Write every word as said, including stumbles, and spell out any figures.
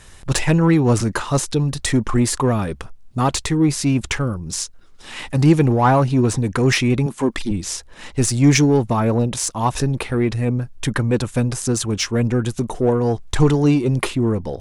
But Henry was accustomed to prescribe, not to receive terms, and even while he was negotiating for peace, his usual violence often carried him to commit offenses which rendered the quarrel totally incurable.